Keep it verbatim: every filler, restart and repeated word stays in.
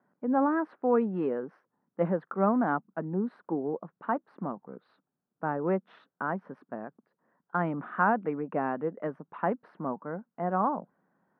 In the last four years, there has grown up a new school of pipe smokers, by which, I suspect, I am hardly regarded as a pipe smoker at all.